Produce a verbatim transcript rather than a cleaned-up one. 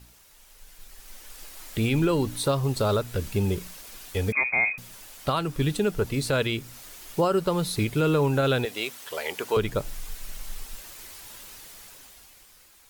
టీంలో ఉత్సాహం చాలా తగ్గింది. ఎందుకంటే తాను పిలిచిన ప్రతిసారి వారు తమ సీట్లలో ఉండాలనేది క్లయింట్ కోరిక.